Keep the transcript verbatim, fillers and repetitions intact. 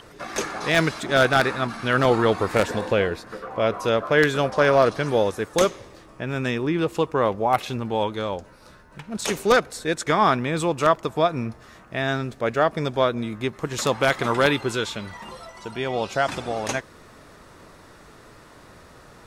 amateur, uh, not um, there are no real professional players, but uh, players who don't play a lot of pinball is they flip, and then they leave the flipper up watching the ball go. Once you flipped, it's gone. May as well drop the button, and by dropping the button, you get put yourself back in a ready position to be able to trap the ball.